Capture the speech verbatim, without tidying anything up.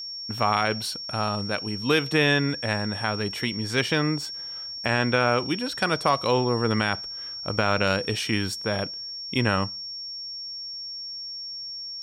vibes uh, that we've lived in and how they treat musicians. And uh, we just kind of talk all over the map about uh, issues that, you know,